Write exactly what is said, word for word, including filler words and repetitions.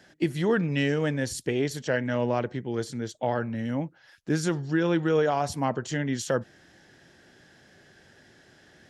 If you're new in this space, which I know a lot of people listening to this are new, this is a really, really awesome opportunity to start